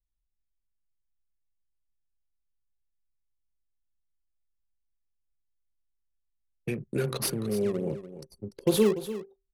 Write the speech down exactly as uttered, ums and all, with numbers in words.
え、なんかその、途上